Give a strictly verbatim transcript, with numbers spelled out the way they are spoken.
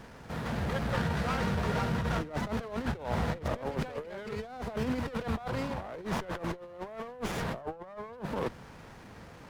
Y bastante bonito. Vamos a ver. Al límite Bren Barry. Ahí se ha cambiado de manos. Ha volado.